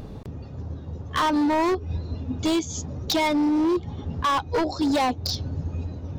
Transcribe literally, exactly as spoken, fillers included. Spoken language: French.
Hameau d'Escagny à Aurillac